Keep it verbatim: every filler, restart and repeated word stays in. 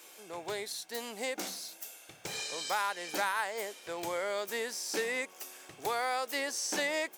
No wasting hips, body's right. The world is sick, world is sick.